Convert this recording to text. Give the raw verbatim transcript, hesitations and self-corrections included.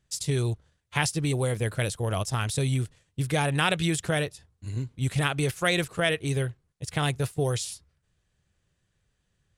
to has to be aware of their credit score at all times. So you've you've got to not abuse credit. Mm-hmm. You cannot be afraid of credit either. It's kind of like the force.